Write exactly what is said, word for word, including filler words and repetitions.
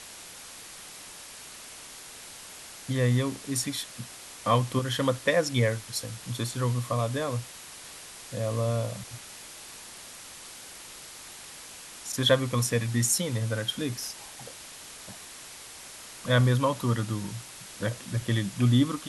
E aí eu, esse, a autora chama Tess Gerritsen. Não sei se você já ouviu falar dela. Ela. Você já viu aquela série The Sinner da Netflix? É a mesma autora do, da- daquele, do livro que